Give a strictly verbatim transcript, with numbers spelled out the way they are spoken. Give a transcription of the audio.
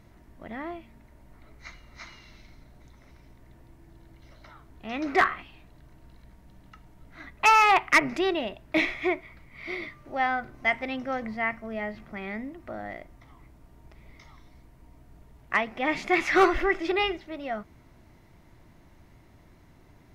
Would I? And die. Eh, I did it. Well, that didn't go exactly as planned, but I guess that's all for today's video.